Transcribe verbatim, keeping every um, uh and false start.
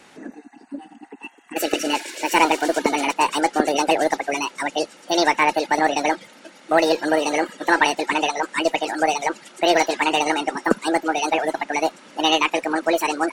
அரசியல் கட்சியினர் பிரச்சாரங்கள் பொதுக்கூட்டங்கள் நடத்த ஐம்பத்தி மூன்று இடங்கள் ஒதுக்கப்பட்டுள்ளன. அவற்றில் தேனி வட்டாரத்தில் பதினோரு இடங்களும், போடியில் ஒன்பது இடங்களும், உத்தமபாளையத்தில் பன்னெண்டு இடங்களும், ஆண்டிப்பட்டியில் ஒன்பது இடங்களும், பெரியகுளத்தில் பன்னெண்டு இடங்களும் என்று மொத்தம் ஐம்பத்தி மூன்று இடங்கள் ஒதுக்கப்பட்டுள்ளது. இரண்டு நாட்களுக்கு முன் போலீசாரின் முன்